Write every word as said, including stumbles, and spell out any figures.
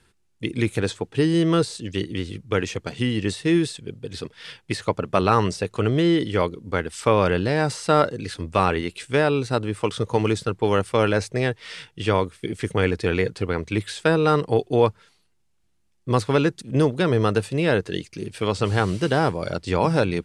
Vi lyckades få primus, vi, vi började köpa hyreshus, vi, liksom, vi skapade balansekonomi, jag började föreläsa, liksom varje kväll så hade vi folk som kom och lyssnade på våra föreläsningar. Jag fick möjlighet att göra program till Lyxfällan och, och man ska vara väldigt noga med hur man definierar ett rikt liv. För vad som hände där var ju att jag höll ju